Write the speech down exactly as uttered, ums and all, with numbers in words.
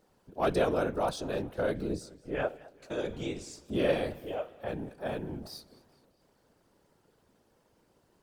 I downloaded Russian and Kyrgyz. Yeah, Kyrgyz. Yeah, yeah, and and